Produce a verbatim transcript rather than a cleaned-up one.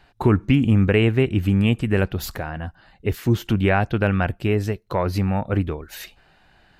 Colpì in breve i vigneti della Toscana e fu studiato dal marchese Cosimo Ridolfi.